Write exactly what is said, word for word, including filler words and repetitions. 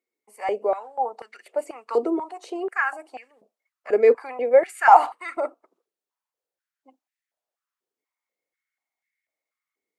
É igual, todo, tipo assim, todo mundo tinha em casa aquilo. Era meio que universal.